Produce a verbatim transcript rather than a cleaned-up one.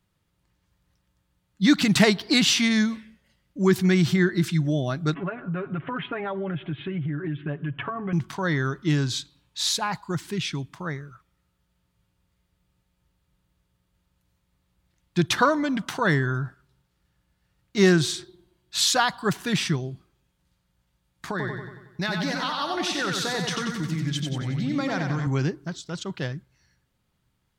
You can take issue with me here if you want, but the, the first thing I want us to see here is that determined prayer is sacrificial prayer. Determined prayer is sacrificial prayer. Now again, I, I want to share a sad truth with you this morning. You may not agree with it. That's, that's okay.